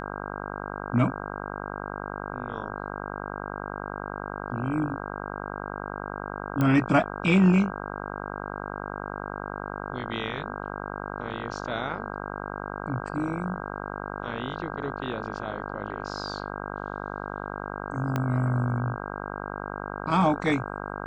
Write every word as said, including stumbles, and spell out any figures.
¿No? No. Sí. La letra L. Muy bien. Ahí está. Ok. Ahí yo creo que ya se sabe cuál es. Mm, ah, ok.